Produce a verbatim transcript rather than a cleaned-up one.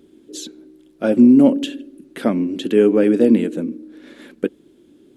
I have not come to do away with any of them,